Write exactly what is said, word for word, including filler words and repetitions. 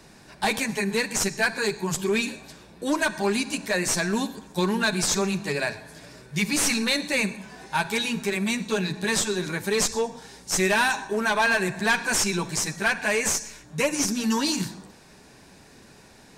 Hay que entender que se trata de construir una política de salud con una visión integral. Difícilmente aquel incremento en el precio del refresco será una bala de plata si lo que se trata es de disminuir